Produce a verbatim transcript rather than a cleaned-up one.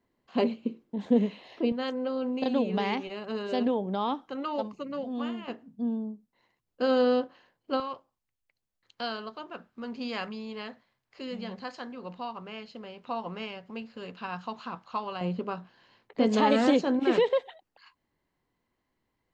ไปไปนั่นนู่นนี่อะสนุกไหมไรเงี้ยเออสนุกเนาะสนุกสนุกสำอืมมากอืมเออแล้วเออแล้วก็แบบบางทีอ่ะมีนะคืออืมอย่างถ้าฉันอยู่กับพ่อกับแม่ใช่ไหมพ่อกับแม่ก็ไม่เคยพาเข้าผับเข้าอะไรใช่ป่ะแต่ก็นะใช่สิ ฉันน่ะ